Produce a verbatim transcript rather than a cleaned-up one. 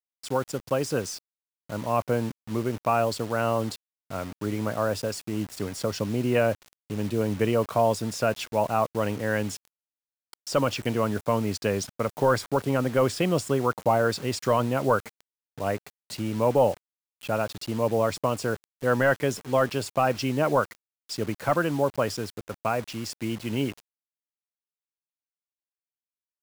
sorts of places. I'm often moving files around, um, reading my R S S feeds, doing social media, even doing video calls and such while out running errands. So much you can do on your phone these days. But of course, working on the go seamlessly requires a strong network like T-Mobile. Shout out to T-Mobile, our sponsor. They're America's largest five G network, so you'll be covered in more places with the five G speed you need.